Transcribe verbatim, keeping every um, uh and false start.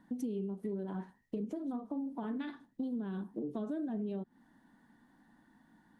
Thì mặc dù là kiến thức nó không quá nặng nhưng mà cũng có rất là nhiều